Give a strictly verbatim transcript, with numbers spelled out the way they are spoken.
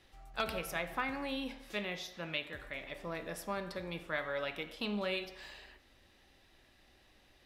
Okay, so I finally finished the Maker Crate. I feel like this one took me forever. Like, it came late.